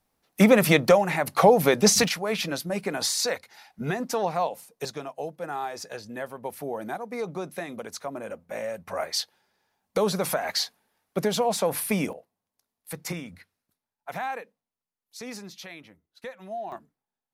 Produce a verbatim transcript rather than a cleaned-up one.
Even if you don't have COVID, this situation is making us sick. Mental health is going to open eyes as never before, and that'll be a good thing, but it's coming at a bad price. Those are the facts. But there's also feel, fatigue. I've had it. Season's changing. It's getting warm.